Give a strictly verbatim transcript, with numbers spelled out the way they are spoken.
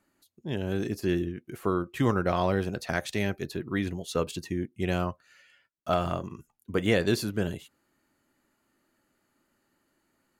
you know, it's a, for two hundred dollars and a tax stamp, it's a reasonable substitute, you know? Um, but yeah, this has been a